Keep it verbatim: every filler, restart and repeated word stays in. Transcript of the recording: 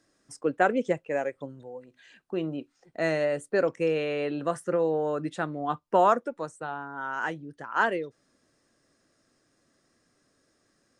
ascoltarvi e chiacchierare con voi. Quindi, ehm, spero che il vostro, diciamo, apporto possa aiutare o